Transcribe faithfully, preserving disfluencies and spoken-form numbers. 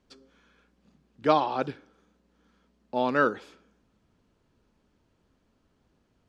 God on earth.